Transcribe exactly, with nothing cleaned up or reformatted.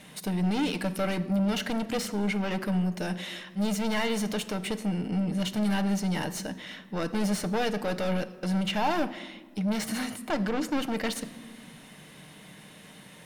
чувство вины, и которые немножко не прислуживали кому-то, не извинялись за то, что вообще-то за что не надо извиняться. Вот. Ну и за собой я такое тоже замечаю, и мне становится так грустно, что мне кажется,